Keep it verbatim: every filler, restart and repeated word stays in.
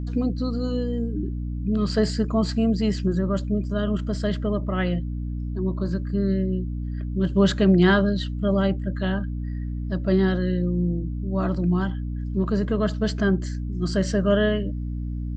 muito de não sei se conseguimos isso, mas eu gosto muito de dar uns passeios pela praia. É uma coisa que umas boas caminhadas para lá e para cá, apanhar eh, o, o ar do mar, é uma coisa que eu gosto bastante. Não sei se agora